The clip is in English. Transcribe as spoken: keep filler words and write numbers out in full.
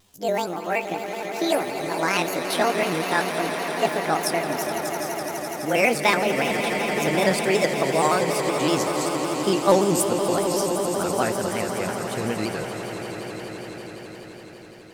Doing the work of healing in the lives of children who come from difficult circumstances. Wares Valley Ranch is a ministry that belongs to Jesus. He owns the place. Our life and I have the opportunity to